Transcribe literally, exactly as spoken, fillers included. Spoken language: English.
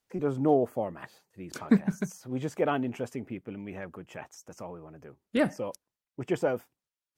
there's no format to these podcasts. We just get on interesting people and we have good chats. That's all we want to do. Yeah. So with yourself,